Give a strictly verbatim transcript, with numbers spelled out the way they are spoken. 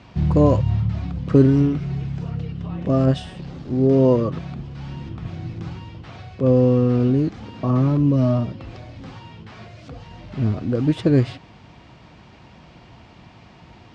kok berpassword pelit amat. Nah, nggak bisa guys.